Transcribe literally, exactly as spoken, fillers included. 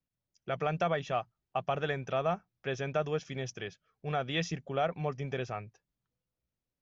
La planta baixa, a part de l'entrada, presenta dues finestres, una d'elles circular molt interessant.